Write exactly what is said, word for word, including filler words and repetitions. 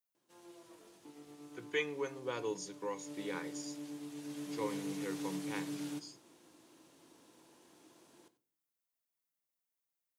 The penguin waddles across the ice, joining her companions.